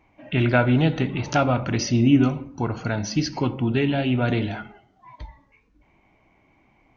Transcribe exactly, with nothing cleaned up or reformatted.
El gabinete estaba presidido por Francisco Tudela y Varela.